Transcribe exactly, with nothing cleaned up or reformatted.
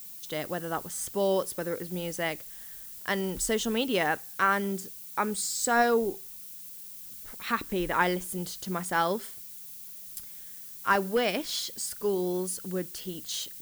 it, whether that was sports, whether it was music and social media. And I'm so happy that I listened to myself. I wish schools would teach